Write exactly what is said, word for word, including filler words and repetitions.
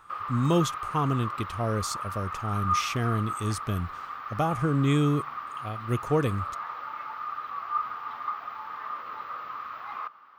most prominent guitarists of our time, Sharon Isbin, about her new uh, recording.